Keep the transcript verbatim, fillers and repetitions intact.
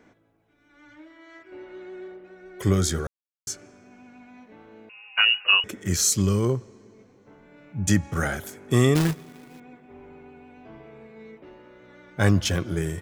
Close your eyes. Take a slow, deep breath in and gently